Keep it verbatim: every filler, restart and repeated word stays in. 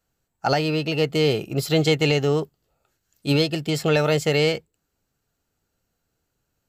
అలాగే ఈ వెహికల్కి అయితే ఇన్సూరెన్స్ అయితే లేదు. ఈ వెహికల్ తీసుకున్న ఎవరైనా సరే